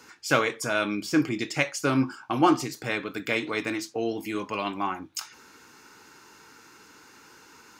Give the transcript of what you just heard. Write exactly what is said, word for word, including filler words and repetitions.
So it um, simply detects them, and once it's paired with the gateway, then it's all viewable online.